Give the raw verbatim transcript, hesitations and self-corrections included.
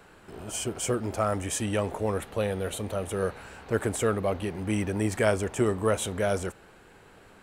C certain times you see young corners playing there, sometimes they're they're concerned about getting beat, and these guys are two aggressive guys. They're